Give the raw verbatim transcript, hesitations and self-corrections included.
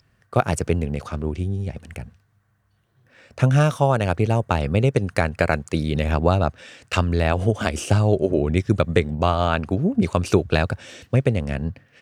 ก็อาจจะเป็นหนึ่งในความรู้ที่ยิ่งใหญ่เหมือนกันทั้งห้าข้อนะครับที่เล่าไปไม่ได้เป็นการการันตีนะครับว่าแบบทำแล้วหายเศร้าโอ้โหนี่คือแบบเบ่งบานกูมีความสุขแล้วก็ไม่เป็นอย่างนั้น